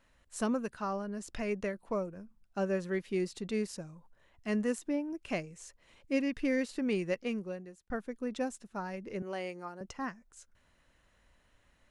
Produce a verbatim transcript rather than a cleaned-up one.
Some of the colonists paid their quota, others refused to do so, and this being the case, it appears to me that England is perfectly justified in laying on a tax.